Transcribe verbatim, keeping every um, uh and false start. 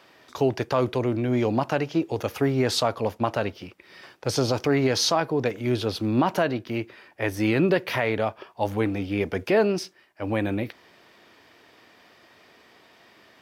called Te Tautoru Nui o Matariki, or the three-year cycle of Matariki. This is a three-year cycle that uses Matariki as the indicator of when the year begins and when the next